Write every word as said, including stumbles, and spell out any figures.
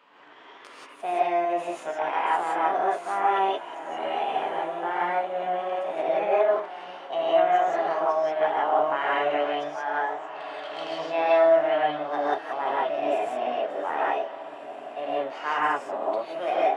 So this is what our outside looks like. So we have a binder ring in the middle, and also the hole where the old binder ring was. And now the ring will look like this, and it was like impossible to fit.